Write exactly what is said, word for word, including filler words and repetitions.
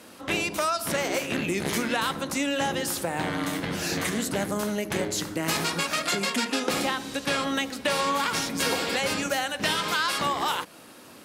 People say live your life until love is found, 'cause love only gets you down. Take a look at the girl next door. She's a player and a dumb boy.